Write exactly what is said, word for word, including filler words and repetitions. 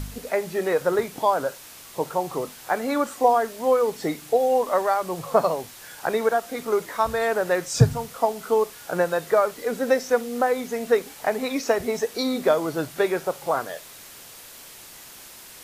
engineer, the lead pilot for Concorde, and he would fly royalty all around the world. And he would have people who would come in and they'd sit on Concorde and then they'd go. It was this amazing thing. And he said his ego was as big as the planet.